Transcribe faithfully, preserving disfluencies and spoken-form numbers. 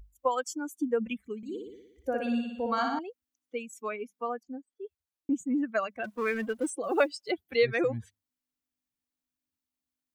spoločnosti dobrých ľudí, ktorí pomáhali tej svojej spoločnosti. Myslím, že veľakrát povieme toto slovo ešte v priebehu.